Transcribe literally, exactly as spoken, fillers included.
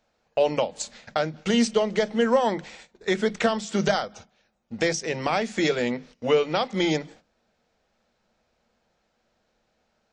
or not. And please don't get me wrong, if it comes to that, this, in my feeling, will not mean